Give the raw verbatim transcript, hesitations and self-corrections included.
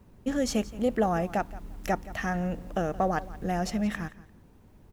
นี่คือเช็คเรียบร้อยกับกับทางเอ่อประวัติแล้วใช่ไหมคะ